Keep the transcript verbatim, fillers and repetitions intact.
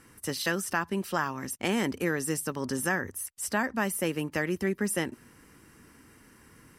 to show-stopping flowers and irresistible desserts. Start by saving thirty-three percent